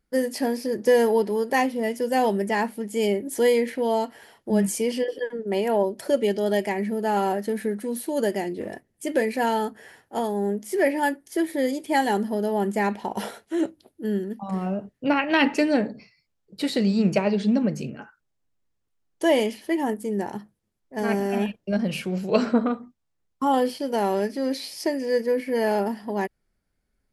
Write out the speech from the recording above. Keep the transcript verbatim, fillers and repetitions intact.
那城市，对，我读的大学就在我们家附近，所以说我嗯其实是没有特别多的感受到就是住宿的感觉，基本上，嗯，基本上就是一天两头的往家跑，嗯。啊，那那真的就是离你家就是那么近啊，对，是非常近的。那那也嗯、真的很舒服。哦，是的，就甚至就是晚。